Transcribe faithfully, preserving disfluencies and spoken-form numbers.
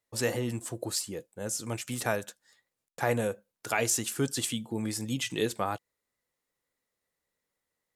sehr heldenfokussiert. Ne? Es, man spielt halt keine dreißig, vierzig Figuren, wie es in Legion ist. Man hat